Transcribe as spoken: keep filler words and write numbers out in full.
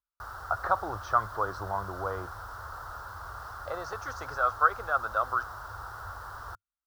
a couple of chunk plays along the way. And it's interesting because I was breaking down the numbers